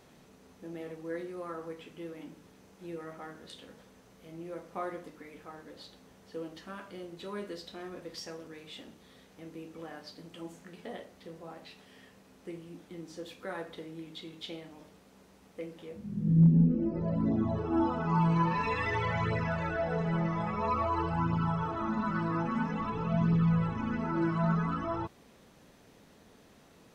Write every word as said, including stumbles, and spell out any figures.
No matter where you are or what you're doing, you are a harvester, and you are part of the great harvest. So enjoy this time of acceleration and be blessed. And don't forget to watch the and subscribe to the YouTube channel. Thank you.